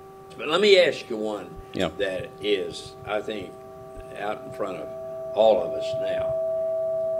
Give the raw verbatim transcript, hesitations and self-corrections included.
But let me ask you one yeah. that is, I think, out in front of all of us now.